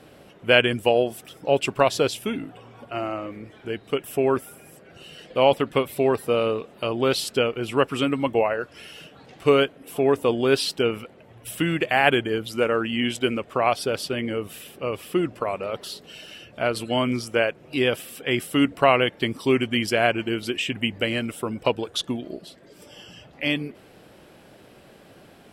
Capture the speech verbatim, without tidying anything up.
that involved ultra-processed food. Um, they put forth, the author put forth a, a list, of, as Representative McGuire, put forth a list of food additives that are used in the processing of, of food products as ones that if a food product included these additives, it should be banned from public schools. And